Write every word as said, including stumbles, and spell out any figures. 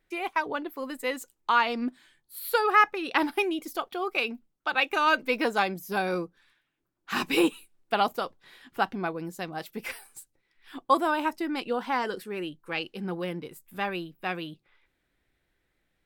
dear, how wonderful this is. I'm so happy and I need to stop talking, but I can't because I'm so happy. But I'll stop flapping my wings so much because although I have to admit your hair looks really great in the wind. It's very, very